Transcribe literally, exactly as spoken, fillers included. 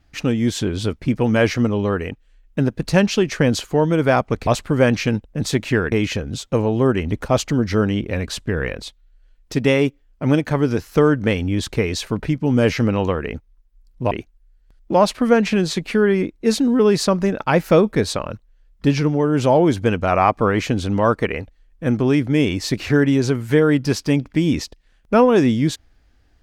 uses of people measurement alerting and the potentially transformative application, loss prevention, and security of alerting to customer journey and experience. Today, I'm going to cover the third main use case for people measurement alerting. Loss prevention and security isn't really something I focus on. Digital Mortar has always been about operations and marketing, and believe me, security is a very distinct beast. Not only the use